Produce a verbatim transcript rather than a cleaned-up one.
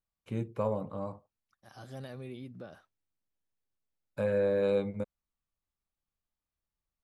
اكيد طبعا اه. اغاني امير عيد بقى. آم،